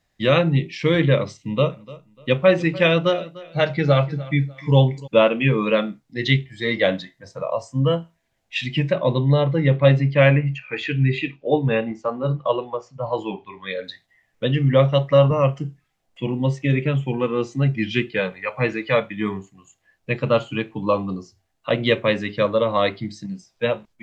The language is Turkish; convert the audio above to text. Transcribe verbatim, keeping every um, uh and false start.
Yani şöyle aslında yapay zekada herkes artık bir prompt vermeyi öğrenecek düzeye gelecek mesela. Aslında şirkete alımlarda yapay zeka ile hiç haşır neşir olmayan insanların alınması daha zor duruma gelecek. Bence mülakatlarda artık sorulması gereken sorular arasına girecek yani. Yapay zeka biliyor musunuz? Ne kadar süre kullandınız? Hangi yapay zekalara hakimsiniz? Ve